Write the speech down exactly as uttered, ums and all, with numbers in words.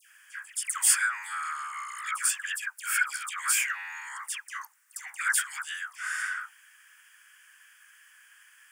Il qui concerne euh, la possibilité de faire des opérations un petit peu complexes, on va dire.